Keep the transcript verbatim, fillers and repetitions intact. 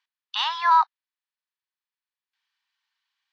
栄養